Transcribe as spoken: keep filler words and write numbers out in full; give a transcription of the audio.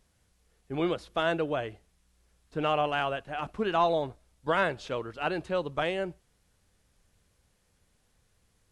And we must find a way to not allow that to happen. I put it all on Brian's shoulders. I didn't tell the band.